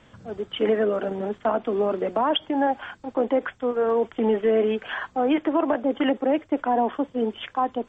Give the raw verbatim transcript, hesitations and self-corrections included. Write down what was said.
celulelor în statul lor de baștină, în contextul optimizării. Este vorba de acele proiecte care au fost identificate